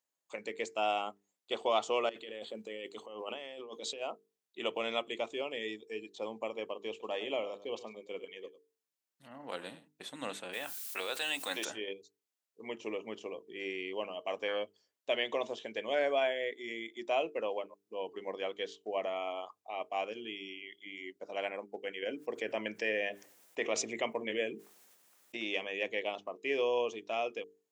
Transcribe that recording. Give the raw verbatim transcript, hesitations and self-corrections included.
gente que está que juega sola y quiere gente que juegue con él o lo que sea, y lo pone en la aplicación y he echado un par de partidos por ahí, la verdad es que es bastante entretenido. Ah, vale, eso no lo sabía, pero lo voy a tener en cuenta. Sí, sí, es muy chulo, es muy chulo. Y bueno, aparte también conoces gente nueva y, y, y tal, pero bueno, lo primordial que es jugar a, a pádel y, y empezar a ganar un poco de nivel, porque también te, te clasifican por nivel y a medida que ganas partidos y tal, te